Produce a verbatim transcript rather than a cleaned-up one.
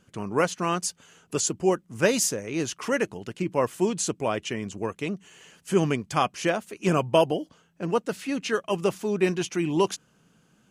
On restaurants, the support they say is critical to keep our food supply chains working, filming Top Chef in a bubble, and what the future of the food industry looks like.